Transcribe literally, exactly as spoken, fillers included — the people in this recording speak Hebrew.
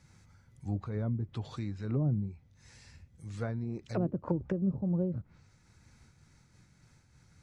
והוא קיים בתוכי, זה לא אני. ואני... אבל אני... אתה כותב מחומריך.